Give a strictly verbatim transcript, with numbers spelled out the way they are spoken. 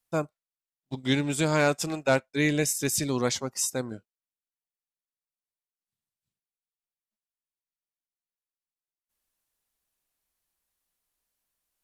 insan bu günümüzün hayatının dertleriyle, stresiyle uğraşmak istemiyor.